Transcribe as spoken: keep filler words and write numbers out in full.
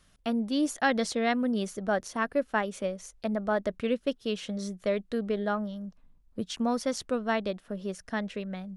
And these are the ceremonies about sacrifices and about the purifications thereto belonging, which Moses provided for his countrymen.